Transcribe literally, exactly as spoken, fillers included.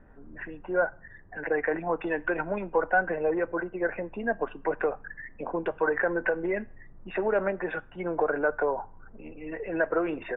En definitiva, el radicalismo tiene actores muy importantes en la vida política argentina, por supuesto en Juntos por el Cambio también, y seguramente eso tiene un correlato en la provincia.